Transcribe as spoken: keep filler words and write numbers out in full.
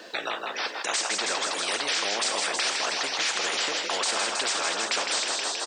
Das bietet auch ihr die Chance auf entspannte Gespräche außerhalb des reinen Jobs.